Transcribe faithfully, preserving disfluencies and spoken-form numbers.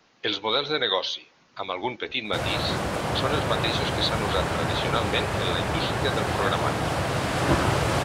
Els models de negoci, amb algun petit matís, són els mateixos que s'han usat tradicionalment en la indústria del programari.